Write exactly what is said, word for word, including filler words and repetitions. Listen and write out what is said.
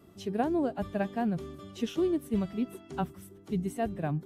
Чегранулы от тараканов, чешуйницы и мокриц, авкст, пятьдесят грамм.